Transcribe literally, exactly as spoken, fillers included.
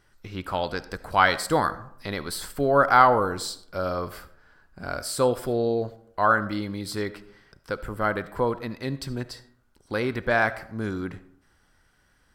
He called it the Quiet Storm, and it was four hours of uh, soulful R and B music that provided, quote, an intimate, laid-back mood